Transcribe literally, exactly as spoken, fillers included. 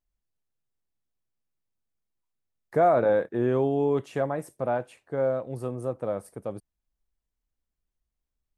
Cara, eu tinha mais prática uns anos atrás, que eu tava